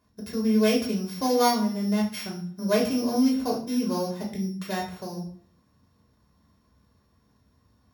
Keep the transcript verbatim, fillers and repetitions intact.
To be waiting so long in inaction, and waiting only for evil, had been dreadful.